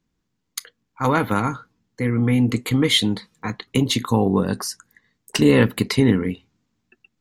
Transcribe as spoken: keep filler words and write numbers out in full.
However, they remained decommissioned at Inchicore Works, clear of catenary.